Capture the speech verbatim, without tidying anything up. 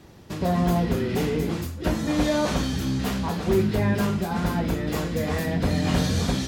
Falling, lift me up, I'm weak and I'm dying again.